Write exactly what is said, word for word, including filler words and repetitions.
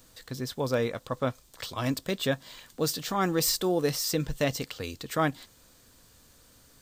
because this was a, a proper client picture, was to try and restore this sympathetically, to try and